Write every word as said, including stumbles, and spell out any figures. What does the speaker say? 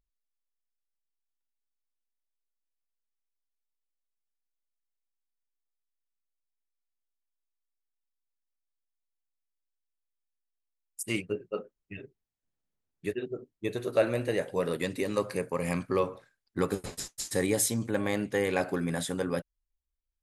Sí, yo, yo- yo estoy yo estoy totalmente de acuerdo. Yo entiendo que, por ejemplo, lo que sería simplemente la culminación del